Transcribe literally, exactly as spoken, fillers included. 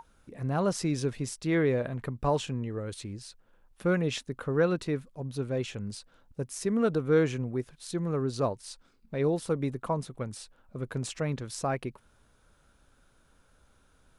Analyses of hysteria and compulsion neuroses furnish the correlative observations that similar diversion with similar results may also be the consequence of a constraint of psychic